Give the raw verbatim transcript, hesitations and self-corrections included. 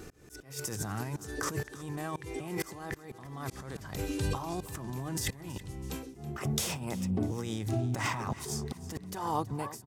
sketch design, click email, and collaborate on my prototype, all from one screen. I can't leave the house. The dog next